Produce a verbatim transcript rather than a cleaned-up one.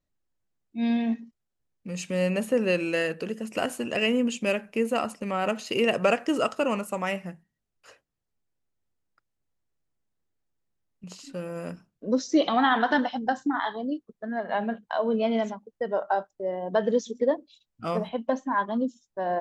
امم. مش من الناس اللي, اللي تقولك اصل اصل الاغاني مش مركزه، اصل ما اعرفش ايه، لا بركز اكتر وانا سامعاها. مش بصي، او انا عامه بحب اسمع اغاني. كنت انا الأعمال- الاول يعني لما كنت ببقى في- بدرس وكده، كنت اه. بحب اسمع اغاني